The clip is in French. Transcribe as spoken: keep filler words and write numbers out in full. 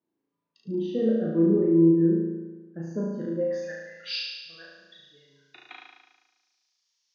Michel Abono est né le à Saint-Yrieix-la-Perche dans la Haute-Vienne.